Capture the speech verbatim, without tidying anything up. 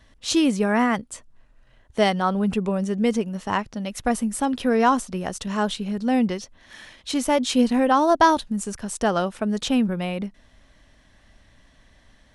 She's your aunt." Then, on Winterbourne's admitting the fact and expressing some curiosity as to how she had learned it, she said she had heard all about Missus Costello from the chambermaid.